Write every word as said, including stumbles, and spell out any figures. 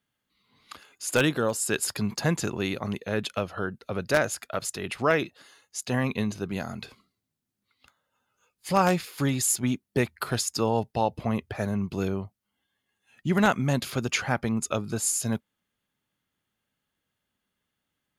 Study girl sits contentedly on the edge of her of a desk upstage right, staring into the beyond. Fly free, sweet big crystal, ballpoint pen and blue. You were not meant for the trappings of this cynical